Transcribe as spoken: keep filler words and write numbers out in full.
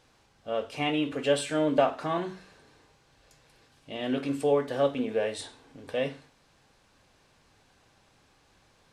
uh, canning progesterone dot com, and looking forward to helping you guys. Okay.